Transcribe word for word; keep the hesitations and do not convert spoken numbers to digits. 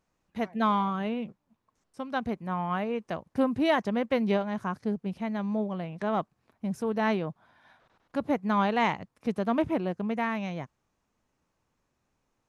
เผ็ดน้อยส้มตำเผ็ดน้อยแต่คือพี่อาจจะไม่เป็นเยอะไงคะคือมีแค่น้ำมูกอะไรอย่างงี้ก็แบบยังสู้ได้อยู่ก็เผ็ดน้อยแหละคือจะต้องไม่เผ็ดเลยก็ไม่ได้ไงอยาก